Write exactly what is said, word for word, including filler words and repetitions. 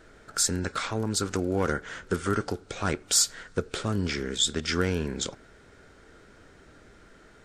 in the columns of the water, the vertical pipes, the plungers, the drains,